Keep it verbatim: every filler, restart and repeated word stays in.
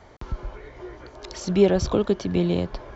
сбер а сколько тебе лет